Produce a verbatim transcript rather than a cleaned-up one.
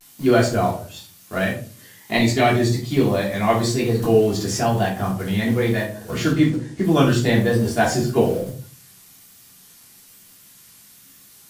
U S dollars, right? And he's got his tequila, and obviously his goal is to sell that company. Anybody that, I'm sure people people understand business, that's his goal.